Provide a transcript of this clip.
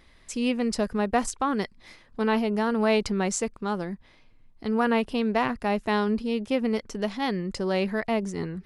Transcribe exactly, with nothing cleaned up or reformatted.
He even took my best bonnet when I had gone away to my sick mother, and when I came back I found he had given it to the hen to lay her eggs in.